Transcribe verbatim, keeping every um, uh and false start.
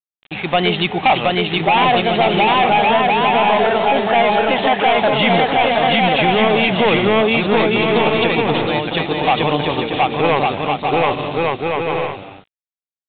Chyba nieźli kucharze. Chyba nieźli kucharze. Zimno, zimno, zimno i gór, no i gór, i gór. Ciepło, ciepło, ciepło, gorąco, gorąco, gorąco, gorąco, gorąco, gorąco.